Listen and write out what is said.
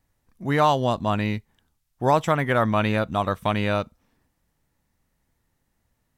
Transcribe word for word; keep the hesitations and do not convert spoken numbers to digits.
We all want money. We're all trying to get our money up, not our funny up.